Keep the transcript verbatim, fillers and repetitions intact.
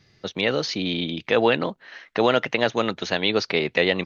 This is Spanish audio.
los miedos y qué bueno, qué bueno que tengas, bueno, tus amigos que te hayan